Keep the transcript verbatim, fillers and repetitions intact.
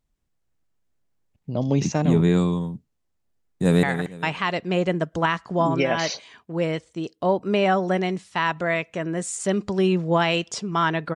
No muy sano. Yo veo, ya ver, ya ver, ya ver. I had it made in the black walnut yes. with the oatmeal linen fabric and the Simply White monogram.